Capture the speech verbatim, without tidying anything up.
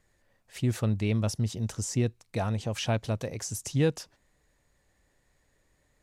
viel von dem, was mich interessiert, gar nicht auf Schallplatte existiert.